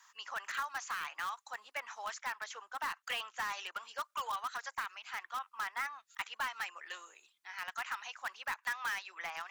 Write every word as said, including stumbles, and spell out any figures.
มีคนเข้ามาสายเนาะคนที่เป็นโฮสต์การประชุมก็แบบเกรงใจหรือบางทีก็กลัวว่าเขาจะตามไม่ทันก็มานั่งอธิบายใหม่หมดเลยนะคะแล้วก็ทำให้คนที่แบบนั่งมาอยู่แล้ว